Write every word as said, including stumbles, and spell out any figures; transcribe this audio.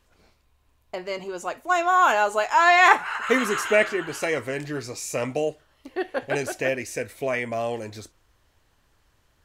And then he was like, flame on! I was like, oh yeah! He was expecting to say Avengers Assemble. And instead he said flame on and just